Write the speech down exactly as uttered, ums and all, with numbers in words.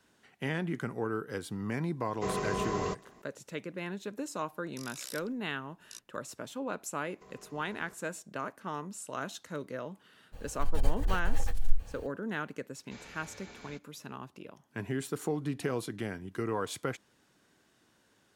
And you can order as many bottles as you like. But to take advantage of this offer, you must go now to our special website. It's wineaccess.com slash Cogill. This offer won't last, so order now to get this fantastic twenty percent off deal. And here's the full details again. You go to our special